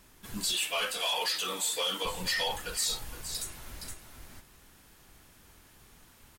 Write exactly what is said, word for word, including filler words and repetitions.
finden sich weitere Ausstellungsräume und Schauplätze.